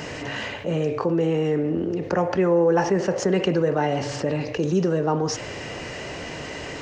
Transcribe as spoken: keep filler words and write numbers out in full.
eh, come proprio la sensazione che doveva essere, che lì dovevamo